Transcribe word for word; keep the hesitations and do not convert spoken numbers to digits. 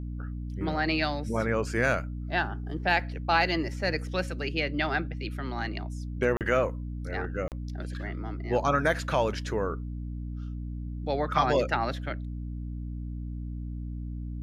millennials. Know, millennials, yeah. Yeah. In fact, Biden said explicitly he had no empathy for millennials. There we go. There yeah. we go. That was a great moment. Yeah. Well, on our next college tour. Well, we're calling Kamala, it college tour.